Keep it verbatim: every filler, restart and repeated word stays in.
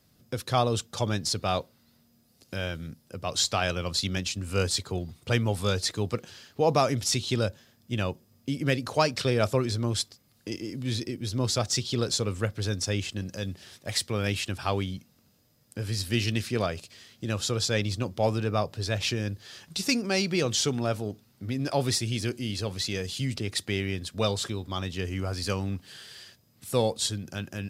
of Carlo's comments about um, about style, and obviously you mentioned vertical, playing more vertical, but what about in particular, you know, he made it quite clear, I thought it was the most, it was it was the most articulate sort of representation and, and explanation of how he, of his vision, if you like, you know, sort of saying he's not bothered about possession. Do you think maybe on some level, I mean, obviously he's a, he's obviously a hugely experienced, well-skilled manager who has his own thoughts and, and,